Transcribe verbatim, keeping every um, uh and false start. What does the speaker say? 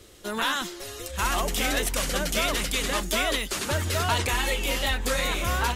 Around. Okay, let's go. Let's go. Let's get it. I gotta get that bread. I